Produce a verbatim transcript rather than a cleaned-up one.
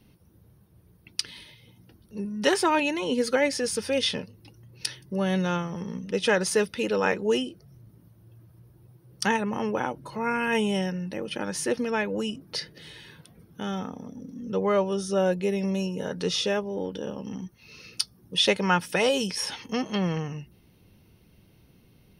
That's all you need. His grace is sufficient. When um, they try to sift Peter like wheat, I had a mom out crying. They were trying to sift me like wheat. Um, the world was uh, getting me uh, disheveled, um, was shaking my faith. Mm-mm.